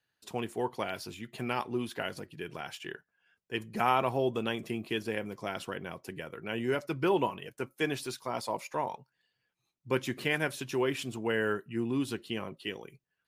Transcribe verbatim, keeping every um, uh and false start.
twenty-four classes, you cannot lose guys like you did last year. They've got to hold the nineteen kids they have in the class right now together. Now you have to build on it. You have to finish this class off strong. But you can't have situations where you lose a Keon Keeley